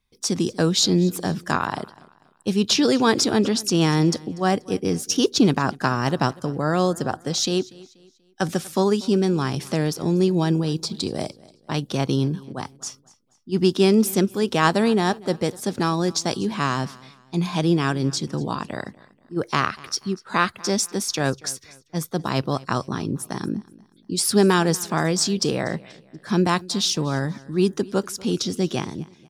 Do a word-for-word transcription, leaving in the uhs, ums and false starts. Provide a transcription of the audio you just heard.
to the oceans of God. If you truly want to understand what it is teaching about God, about the world, about the shape of the fully human life, there is only one way to do it, by getting wet. You begin simply gathering up the bits of knowledge that you have and heading out into the water. You act, you practice the strokes as the Bible outlines them. You swim out as far as you dare, you come back to shore, read the book's pages again,